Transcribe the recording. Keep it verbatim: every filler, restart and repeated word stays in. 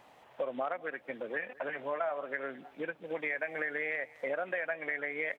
ஒரு மரபு இருக்கின்றது. அதே போல அவர்கள் இருக்கக்கூடிய இடங்களிலேயே இறந்த இடங்களிலேயே